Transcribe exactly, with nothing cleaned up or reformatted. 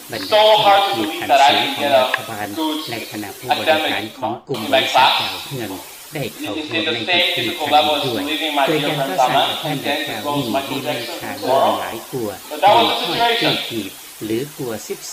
It's so hard to believe that I can get a good academic university. It's the same physical level as leaving my dear friend Sama and then to close Michael Jackson tomorrow. But that was the situation.